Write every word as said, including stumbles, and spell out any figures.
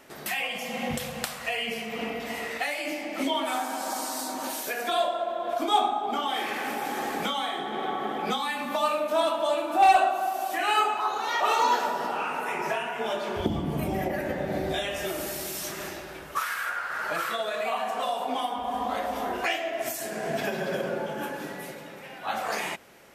Eight. Eight. Eight. Come on now. Let's go. Come on. Nine. Nine. Nine. Bottom top. Bottom top. Get up. Oh. That's exactly what you want. Four. Excellent. Let's go, Eddie. Let's go. Come on. Eight.